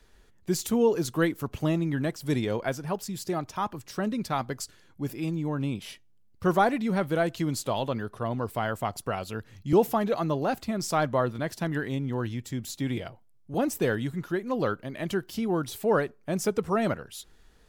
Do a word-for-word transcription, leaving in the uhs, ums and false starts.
This tool is great for planning your next video as it helps you stay on top of trending topics within your niche. Provided you have vidIQ installed on your Chrome or Firefox browser, you'll find it on the left-hand sidebar the next time you're in your YouTube studio. Once there, you can create an alert and enter keywords for it and set the parameters.